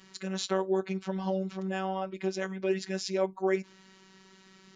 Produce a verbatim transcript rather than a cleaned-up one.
is going to start working from home from now on because everybody's going to see how great